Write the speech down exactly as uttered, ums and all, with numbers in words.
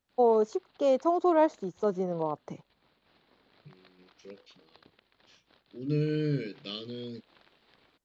더 쉽게 청소를 할 수 있어지는 것 같아. 음, 그렇구나. 오늘 나는